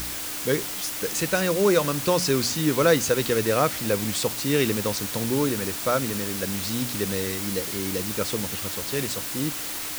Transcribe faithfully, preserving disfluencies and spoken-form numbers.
Bah, c'est un héros et en même temps, c'est aussi, voilà, il savait qu'il y avait des rafles, il a voulu sortir, il aimait danser le tango, il aimait les femmes, il aimait la musique, il aimait, il a, et il a dit personne ne m'empêchera de sortir, il est sorti.